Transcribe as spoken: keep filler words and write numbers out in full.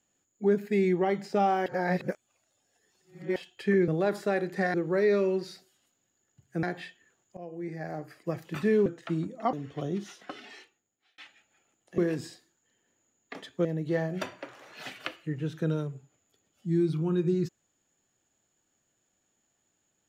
With the right side, I attach to the left side, attach the rails, and that's all we have left to do with the up in place. Is to put in again, you're just going to use one of these